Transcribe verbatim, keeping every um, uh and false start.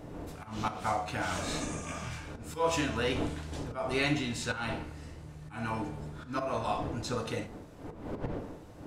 on map out cars. Unfortunately, about the engine side, I know not a lot until I came.